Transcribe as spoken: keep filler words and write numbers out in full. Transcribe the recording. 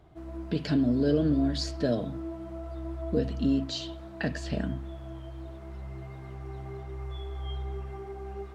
Become a little more still with each exhale.